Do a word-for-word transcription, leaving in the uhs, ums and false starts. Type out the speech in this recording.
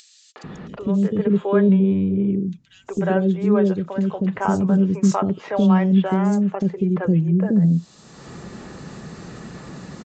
Eu não tenho telefone do Brasil, às vezes fica mais complicado, mas assim, o fato de ser online já facilita a vida, né?